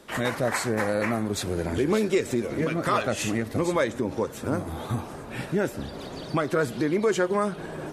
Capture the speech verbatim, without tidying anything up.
Mă iertați, n-am vrut să vă deranjez. Mă înghesă, mă calci. Nu cum mai ești un hoț. Ia spune, mai tragi de limbă și acum